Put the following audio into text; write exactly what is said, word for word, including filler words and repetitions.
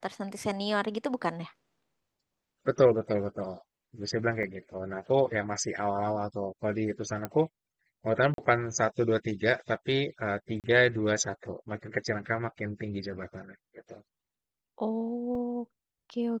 terus nanti senior gitu bukan ya? Betul, betul, betul. Bisa bilang kayak gitu. Nah, aku ya masih awal-awal tuh. Kalau di utusan aku, Pengetahuan bukan satu, dua, tiga, tapi eh, tiga, dua, satu. Makin kecil angka, makin tinggi jabatannya. Gitu. Oh, oke